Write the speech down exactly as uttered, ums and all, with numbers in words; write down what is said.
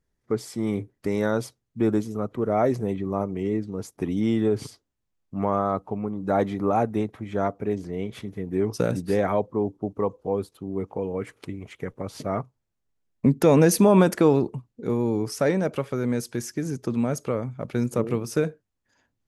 Tipo assim, tem as belezas naturais, né, de lá mesmo, as trilhas, uma comunidade lá dentro já presente, entendeu? Certo. Ideal pro, pro propósito ecológico que a gente quer passar. Então, nesse momento que eu, eu saí, né, para fazer minhas pesquisas e tudo mais, para apresentar para Sim. você,